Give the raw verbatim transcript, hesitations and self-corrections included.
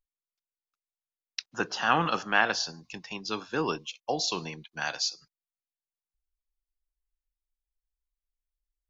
The Town of Madison contains a village also named Madison.